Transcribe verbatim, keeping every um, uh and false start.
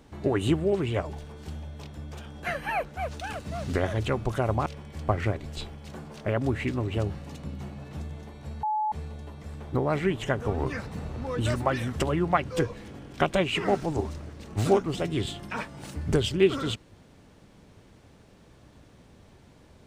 О, его взял. Да я хотел по карману пожарить. А я мужчину взял. Ну ложись, как его. Ебать, твою мать-то. Катайся по полу. В воду садись. Да слезь ты с...